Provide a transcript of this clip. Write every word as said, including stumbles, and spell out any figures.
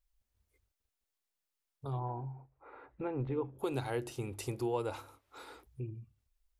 哦，那你这个混的还是挺挺多的。嗯